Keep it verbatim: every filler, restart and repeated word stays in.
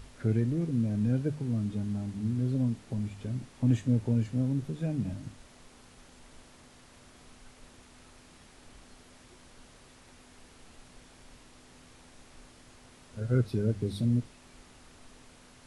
Köreliyorum yani. Nerede kullanacağım ben bunu? Ne zaman konuşacağım? Konuşmaya konuşmaya unutacağım yani. Evet ya, kesinlikle.